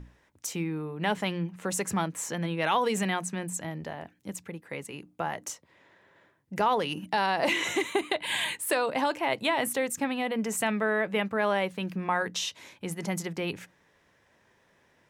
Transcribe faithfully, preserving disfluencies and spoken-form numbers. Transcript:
to nothing for six months, and then you get all these announcements, and uh, it's pretty crazy. But golly. Uh, so Hellcat, yeah, it starts coming out in December. Vampirella, I think March is the tentative date.